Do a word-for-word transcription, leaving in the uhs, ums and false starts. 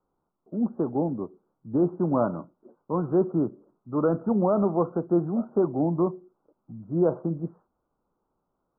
Um segundo desse um ano. Vamos dizer que durante um ano você teve um segundo de, assim, de